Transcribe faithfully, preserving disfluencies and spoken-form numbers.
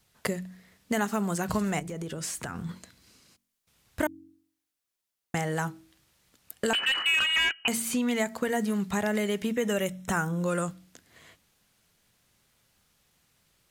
nella famosa commedia di Rostand. Lamella. La è simile a quella di un parallelepipedo rettangolo.